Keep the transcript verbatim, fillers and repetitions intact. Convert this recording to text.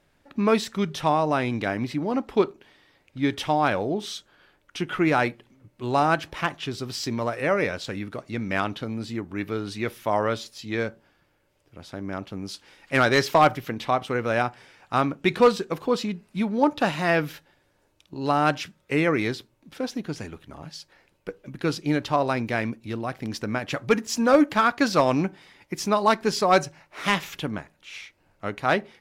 Most good tile laying games, you want to put your tiles to create large patches of a similar area. So you've got your mountains, your rivers, your forests, your... Did I say mountains? Anyway, there's five different types, whatever they are. Um, because, of course, you you want to have large areas, firstly because they look nice, but because in a tile laying game, you like things to match up. But it's no Carcassonne. It's not like the sides have to match, okay?